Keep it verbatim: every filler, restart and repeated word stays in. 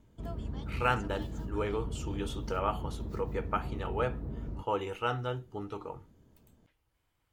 Randall luego subió su trabajo a su propia página web holly randall punto com.